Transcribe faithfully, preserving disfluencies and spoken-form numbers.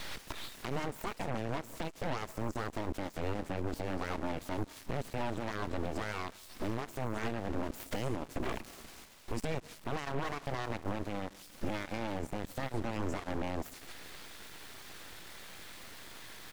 And then secondly, let's take the lessons of empathy and frequency and vibration, your skills and knowledge and desire, and what's in line with what's stable today. You see, no matter what economic winter there is, there's certain things that remain